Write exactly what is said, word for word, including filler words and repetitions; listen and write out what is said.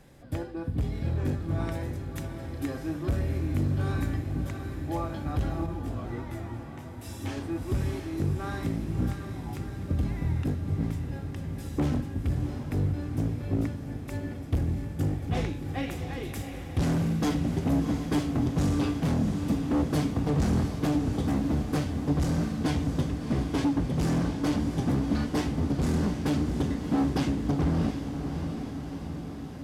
And the feeling right, yes it's ladies night. What I know, what I know. Yes it's ladies night. Hey, hey, hey.